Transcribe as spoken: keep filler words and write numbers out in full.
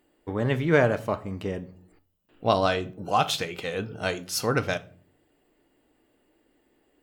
When have you had a fucking kid? Well, I watched a kid. I sort of had...